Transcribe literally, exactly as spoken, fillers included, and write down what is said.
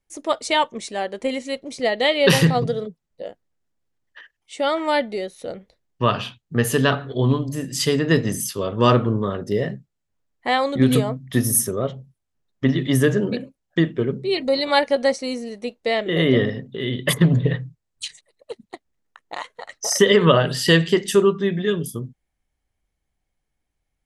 spa- şey yapmışlardı. Telif etmişlerdi. Her yerden kaldırılmıştı. Şu an var diyorsun. Var. Mesela onun di- şeyde de dizisi var. Var bunlar diye. He, onu biliyorum. YouTube dizisi var. Bili izledin Bir, mi? Bir bölüm. bir bölüm arkadaşla izledik, beğenmedim. İyi, iyi. Şey var. Şevket Çoruhlu'yu biliyor musun?